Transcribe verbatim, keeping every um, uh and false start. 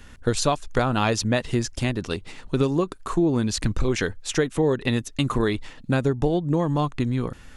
Her soft brown eyes met his candidly, with a look cool in its composure, straightforward in its inquiry, neither bold nor mock demure.